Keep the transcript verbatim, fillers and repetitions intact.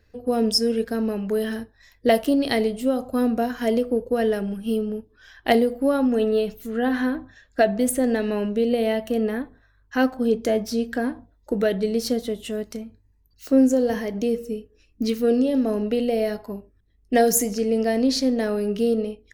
kuwa mzuri kama mbweha, lakini alijua kwamba halikuwa la muhimu. Alikuwa mwenye furaha kabisa na maumbile yake na hakuhitajika kubadilisha chochote. Funzo la hadithi: jivunie maumbile yako na usijilinganishe na wengine.